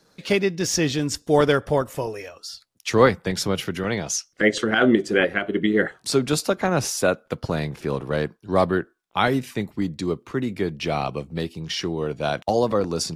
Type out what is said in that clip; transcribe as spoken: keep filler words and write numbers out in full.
educated decisions for their portfolios. Troy, thanks so much for joining us. Thanks for having me today. Happy to be here. So just to kind of set the playing field, right? Robert, I think we do a pretty good job of making sure that all of our listeners